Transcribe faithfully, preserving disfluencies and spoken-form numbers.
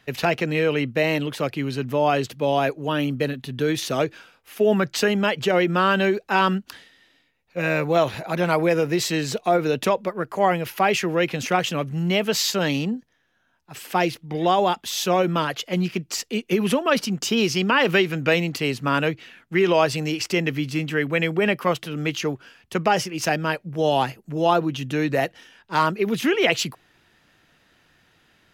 They've taken the early ban. Looks like he was advised by Wayne Bennett to do so. Former teammate Joey Manu, um, uh, well, I don't know whether this is over the top, but requiring a facial reconstruction. I've never seen a face blow up so much. And you could, he was almost in tears. He may have even been in tears, Manu, realising the extent of his injury when he went across to Mitchell to basically say, mate, why? Why would you do that? Um, it was really actually